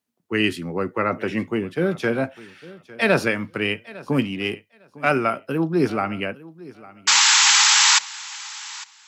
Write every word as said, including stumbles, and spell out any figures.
poi il quarantacinquesimo, eccetera, eccetera, era sempre, come dire, alla Repubblica Islamica